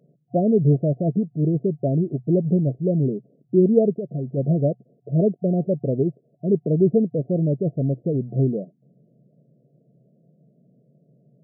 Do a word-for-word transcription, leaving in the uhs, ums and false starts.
पाणढोसासाठी पुरेसे पाणी उपलब्ध नसल्यामुळे पेरियारच्या खालच्या भागात खारटपणाचा प्रवेश आणि प्रदूषण पसरण्याच्या समस्या उद्भवल्या.